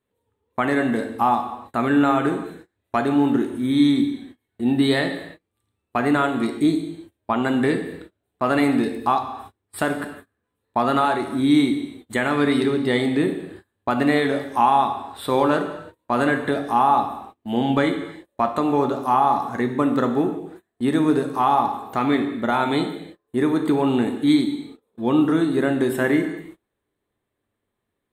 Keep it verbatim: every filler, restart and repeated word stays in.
பன்னிரெண்டு ஆ தமிழ்நாடு. பதிமூன்று இ இந்திய. பதினான்கு இ பன்னெண்டு. பதினைந்து அ சர்க். பதினாறு இ ஜனவரி இருபத்தி ஐந்து. பதினேழு ஆ சோழர். பதினெட்டு ஆ மும்பை. பத்தொம்போது ஆ ரிப்பன் பிரபு. இருபது ஆ தமிழ் பிராமி. இருபத்தி ஒன்று இ ஒன்று இரண்டு சரி.